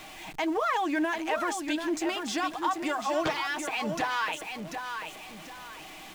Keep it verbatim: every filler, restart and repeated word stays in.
And while you're not and ever speaking to me, jump up your own ass and die.